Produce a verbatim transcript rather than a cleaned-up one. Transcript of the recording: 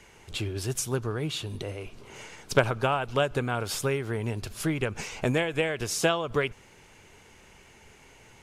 Jews. It's Liberation Day. It's about how God led them out of slavery and into freedom. And they're there to celebrate.